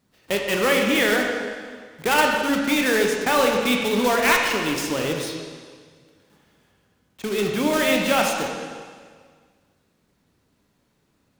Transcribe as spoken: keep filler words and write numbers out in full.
And, and right here, God through Peter is telling people who are actually slaves to endure injustice.